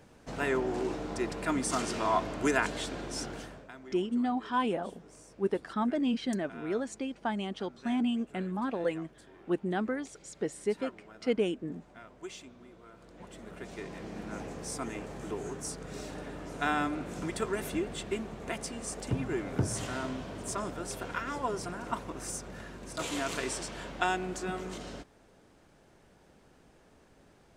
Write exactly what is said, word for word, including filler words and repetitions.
They all did coming signs of art with actions. Dayton, Ohio, with a combination of real estate financial planning and modeling with numbers specific to Dayton. Uh, wishing we were watching the cricket in uh, sunny Lords. Um, and we took refuge in Betty's tea rooms, um, some of us for hours and hours, stuffing our faces. And um,